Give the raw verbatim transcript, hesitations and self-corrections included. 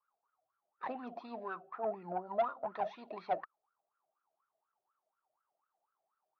Primitive Polynome unterschiedlicher